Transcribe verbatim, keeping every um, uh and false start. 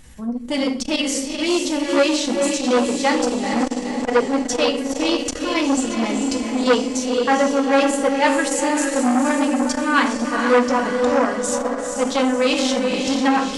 That it takes three generations to make a gentleman, but it would take three times as many to create, out of a race that ever since the morning of time have lived out of doors, a generation that did not